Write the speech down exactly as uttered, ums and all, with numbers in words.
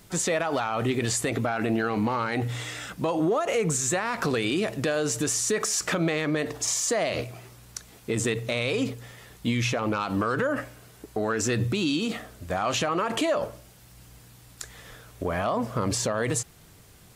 To say it out loud, you can just think about it in your own mind. But what exactly does the sixth commandment say? Is it A, you shall not murder? Or is it B, thou shalt not kill? Well, I'm sorry to say